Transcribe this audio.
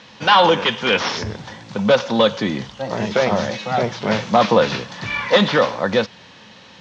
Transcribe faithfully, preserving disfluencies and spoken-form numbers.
Now look at this. But best of luck to you. Thanks. Thanks. All right. Thanks, man. My pleasure. Intro, our guest.